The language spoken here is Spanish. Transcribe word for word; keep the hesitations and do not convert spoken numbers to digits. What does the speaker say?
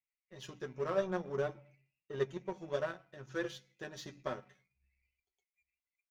En su temporada inaugural, el equipo jugará en First Tennessee Park.